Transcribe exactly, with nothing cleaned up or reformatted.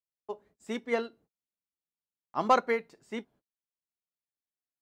CPL, Amberpet, C